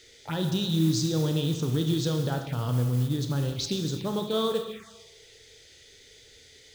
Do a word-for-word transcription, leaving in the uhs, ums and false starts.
I D U Z O N E for riduzone dot com, and when you use my name, Steve, as a promo code,